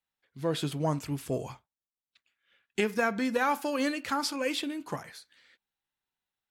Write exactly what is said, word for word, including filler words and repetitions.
verses one through four. If there be therefore any consolation in Christ,